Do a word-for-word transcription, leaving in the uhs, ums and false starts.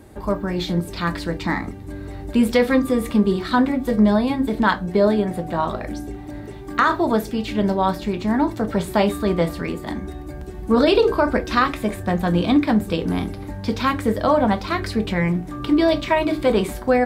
corporation's tax return. These differences can be hundreds of millions, if not billions of dollars. Apple was featured in the Wall Street Journal for precisely this reason. Relating corporate tax expense on the income statement to taxes owed on a tax return can be like trying to fit a square